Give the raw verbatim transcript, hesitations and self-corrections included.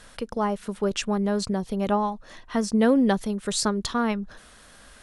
life of which one knows nothing at all, has known nothing for some time.